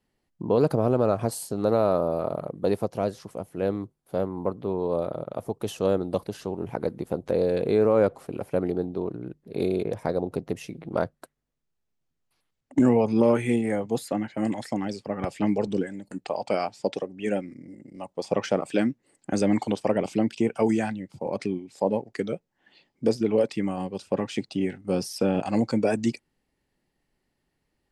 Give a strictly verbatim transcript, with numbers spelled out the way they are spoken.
بقول لك يا معلم، انا حاسس ان انا بقالي فتره عايز اشوف افلام، فاهم؟ برضو آه، افك شويه من ضغط الشغل والحاجات دي. فانت ايه إيه رايك في الافلام اليومين دول؟ ايه حاجه ممكن تمشي معاك؟ والله بص، انا كمان اصلا عايز اتفرج على افلام برضو، لان كنت قاطع فتره كبيره م- ما بتفرجش على افلام. انا زمان كنت اتفرج على افلام كتير قوي، يعني في اوقات الفضاء وكده. بس دلوقتي ما بتفرجش كتير. بس آه، انا ممكن بقى اديك